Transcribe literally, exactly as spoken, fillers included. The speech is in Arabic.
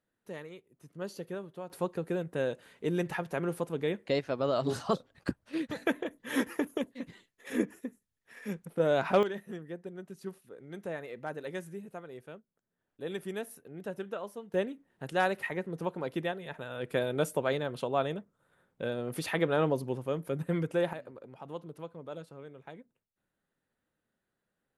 انت يعني تتمشى كده وتقعد تفكر كده، انت ايه اللي انت حابب تعمله الفتره الجايه. كيف بدأ الخلق. فحاول يعني بجد ان انت تشوف ان انت يعني بعد الاجازه دي هتعمل ايه، فاهم؟ لان في ناس ان انت هتبدا اصلا تاني هتلاقي عليك حاجات متراكمه اكيد، يعني احنا كناس طبيعيين يعني ما شاء الله علينا. آه، مفيش حاجه بنعملها مظبوطه، فاهم؟ فدايما بتلاقي ح- محاضرات متراكمه بقالها شهرين ولا حاجه.